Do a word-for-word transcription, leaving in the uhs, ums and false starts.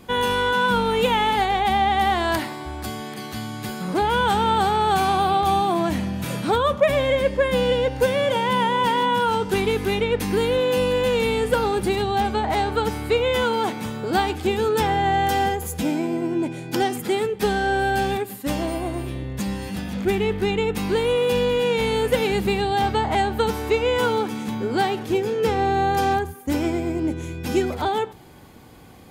Oh, yeah. Oh, oh, pretty, pretty, pretty, oh, pretty, pretty, please don't you ever, ever feel like you're less than, less than perfect. Pretty, pretty, please, if you ever, ever feel like you're nothing, you are